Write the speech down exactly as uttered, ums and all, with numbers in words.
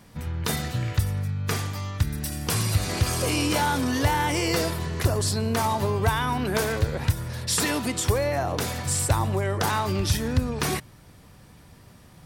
Young life, closing all around her. She'll be twelve somewhere around June.